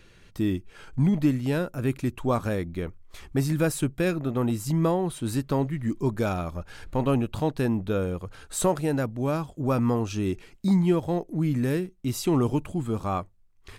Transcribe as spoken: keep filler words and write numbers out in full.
noue des liens avec les Touaregs, mais il va se perdre dans les immenses étendues du Hogar pendant une trentaine d'heures, sans rien à boire ou à manger, ignorant où il est et si on le retrouvera.